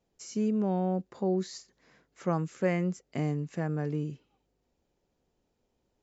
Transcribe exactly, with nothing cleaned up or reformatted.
see more posts from friends and family